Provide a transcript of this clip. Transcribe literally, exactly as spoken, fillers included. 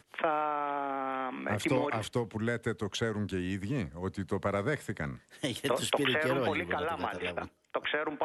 θα αυτό, αυτό που λέτε το ξέρουν και οι ίδιοι, ότι το παραδέχθηκαν? το, το ξέρουν πολύ καλά μάλιστα. Το ξέρουν